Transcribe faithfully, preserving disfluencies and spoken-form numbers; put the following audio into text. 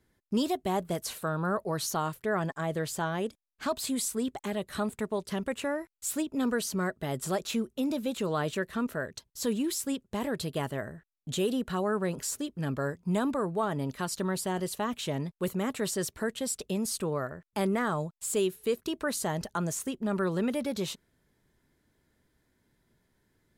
Need a bed that's firmer or softer on either side? Helps you sleep at a comfortable temperature? Sleep Number Smart Beds let you individualize your comfort, so you sleep better together. J D Power ranks Sleep Number number one in customer satisfaction with mattresses purchased in-store. And now, save fifty percent on the Sleep Number Limited Edition.